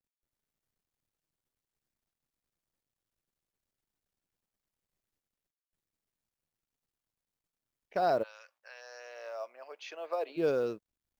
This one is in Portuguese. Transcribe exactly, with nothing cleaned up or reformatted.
Cara, eh, a minha rotina varia